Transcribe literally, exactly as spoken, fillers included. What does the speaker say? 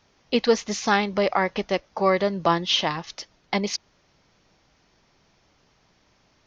It was designed by architect Gordon Bunshaft and is